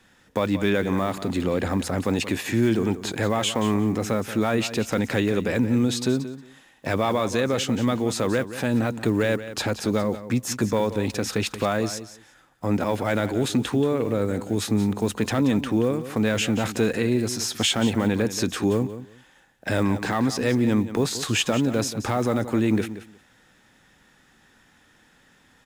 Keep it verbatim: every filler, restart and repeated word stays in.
Bodybuilder gemacht und die Leute haben es einfach nicht gefühlt und er war schon, dass er vielleicht jetzt seine Karriere beenden müsste. Er war aber selber schon immer großer Rap-Fan, hat gerappt, hat sogar auch Beats gebaut, wenn ich das recht weiß. Und auf einer großen Tour oder einer großen Großbritannien-Tour, von der er schon dachte, ey, das ist wahrscheinlich meine letzte Tour, ähm, kam es irgendwie in einem Bus zustande, dass ein paar seiner Kollegen